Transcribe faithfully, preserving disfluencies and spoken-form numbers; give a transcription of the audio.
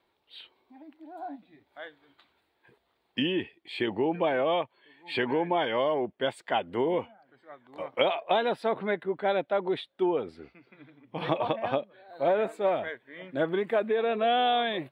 É grande. Ih, chegou o maior, chegou o maior, o pescador. pescador. Olha só como é que o cara tá gostoso. Olha só, não é brincadeira não, hein?